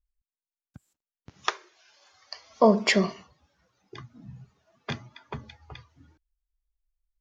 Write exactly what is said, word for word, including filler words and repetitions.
ocho